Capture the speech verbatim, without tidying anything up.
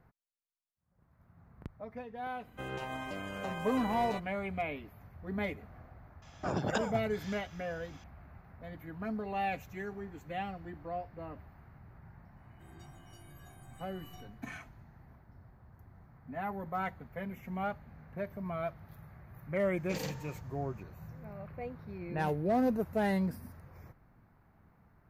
Okay, guys, from Boone Hall to Mary Mays, we made it. Everybody's met Mary, and if you remember last year, we was down and we brought the Poston. Now we're back to finish them up, pick them up. Mary, this is just gorgeous. Oh, thank you. Now, one of the things